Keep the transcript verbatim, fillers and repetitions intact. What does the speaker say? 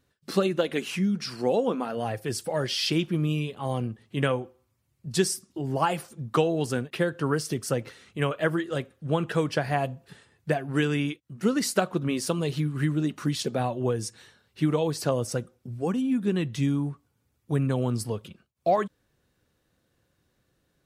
played like a huge role in my life as far as shaping me on, you know, just life goals and characteristics. Like, you know, every, like one coach I had that really, really stuck with me, something that he, he really preached about was, he would always tell us, like, what are you going to do when no one's looking? Are